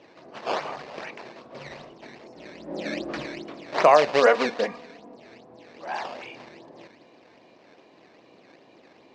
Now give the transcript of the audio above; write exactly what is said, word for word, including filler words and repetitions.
Sorry for everything.